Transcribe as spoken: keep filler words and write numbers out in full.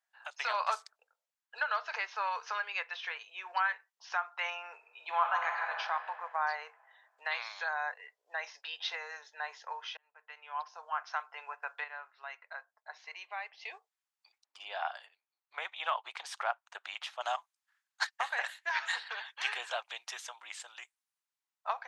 So, uh, no, no, it's okay. So, so let me get this straight. You want something, you want like a kind of tropical vibe, nice, uh, nice beaches, nice ocean, but then you also want something with a bit of like a, a city vibe too? Yeah, maybe, you know, we can scrap the beach for now. Okay. Because I've been to some recently. Okay.